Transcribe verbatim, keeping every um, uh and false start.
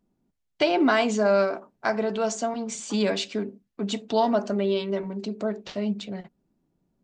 ter mais a, a graduação em si. Eu acho que o, o diploma também ainda é muito importante, né?